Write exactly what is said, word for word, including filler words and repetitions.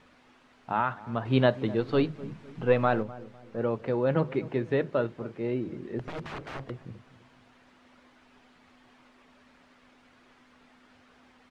Ah, imagínate, yo soy re malo, pero qué bueno que, que sepas, porque es...